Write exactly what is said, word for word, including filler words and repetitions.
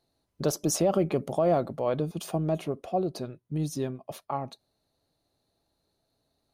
Das bisherige Breuer-Gebäude wird vom Metropolitan Museum of Art